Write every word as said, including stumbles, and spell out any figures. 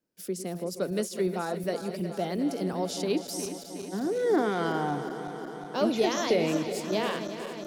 free samples, but mystery vibe that you can bend in all shapes. Ah. Oh, yeah. Yeah.